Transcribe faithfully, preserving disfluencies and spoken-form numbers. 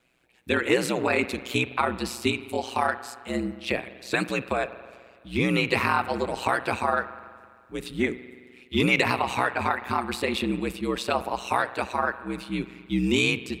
There is a way to keep our deceitful hearts in check. Simply put, you need to have a little heart-to-heart with you. You need to have a heart-to-heart conversation with yourself, a heart-to-heart with you. You need to